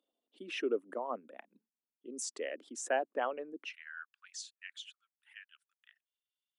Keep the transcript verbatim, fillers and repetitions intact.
He should have gone then. Instead, he sat down in the chair placed next to the head of the bed.